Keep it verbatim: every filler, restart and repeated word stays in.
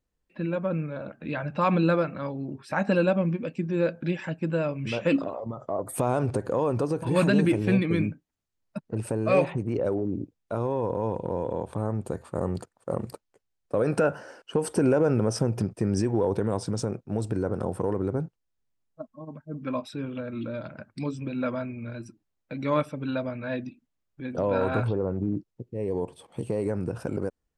اللبن يعني طعم اللبن، او ساعات اللبن بيبقى كده ريحة كده مش ما حلو. آه، ما آه، فهمتك. اه انت قصدك هو الريحه ده اللي اللي هي بيقفلني الفلاحي دي. منه. اه. الفلاحي دي او ال... اه اه اه اه فهمتك فهمتك فهمتك. طب انت شفت اللبن اللي مثلا تم- تمزجه او تعمل عصير مثلا موز باللبن او فراوله باللبن؟ اه بحب العصير، الموز باللبن، الجوافة باللبن عادي اه بتبقى. جوافه باللبن دي حكايه برضه، حكايه جامده، خلي بالك.